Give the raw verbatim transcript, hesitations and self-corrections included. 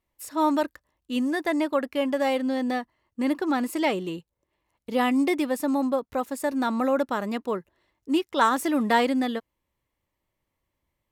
Maths homework ഇന്ന് തന്നെ കൊടുക്കേണ്ടതായിരുന്നു എന്ന് നിനക്ക് മനസ്സിലായില്ലേ? രണ്ട് ദിവസം മുമ്പ് പ്രൊഫസർ നമ്മളോട് പറഞ്ഞപ്പോൾ നീ ക്ലാസ്സിൽ ഉണ്ടായിരുന്നല്ലോ.